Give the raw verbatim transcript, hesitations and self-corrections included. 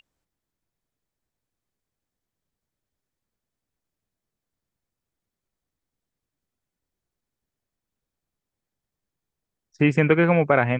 Sí, siento que como para gente